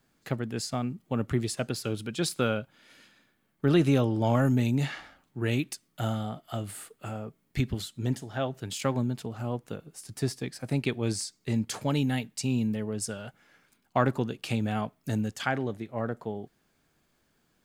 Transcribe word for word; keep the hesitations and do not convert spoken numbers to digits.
covered this on one of previous episodes, but just the really the alarming rate uh, of uh, people's mental health and struggling mental health, the statistics. I think it was in twenty nineteen, there was a article that came out, and the title of the article